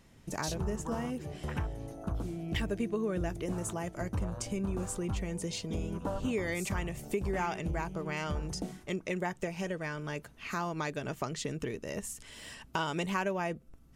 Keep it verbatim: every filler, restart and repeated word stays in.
out of this life, how the people who are left in this life are continuously transitioning here and trying to figure out and wrap around and, and wrap their head around, like, how am I going to function through this? Um, and how do I